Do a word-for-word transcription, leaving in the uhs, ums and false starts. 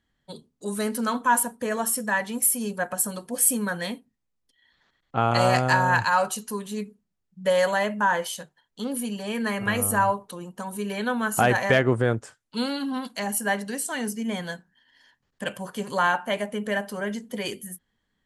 O vento não passa pela cidade em si, vai passando por cima, né? É, a, Ah, a altitude dela é baixa. Em Vilhena é mais ah. alto. Então, Vilhena é uma Aí cidade. É, pega o vento. uhum, é a cidade dos sonhos, Vilhena. Pra- porque lá pega a temperatura de treze.